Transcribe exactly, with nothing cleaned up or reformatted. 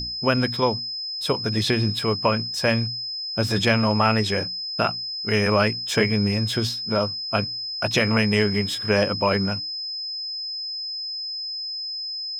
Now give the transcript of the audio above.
when the club took the decision to appoint Tim as the general manager, that really like triggered the interest. Well, I, I genuinely knew he was a great appointment.